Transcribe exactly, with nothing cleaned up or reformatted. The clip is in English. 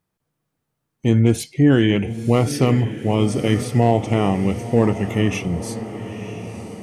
In this period, Wessem was a small town with fortifications.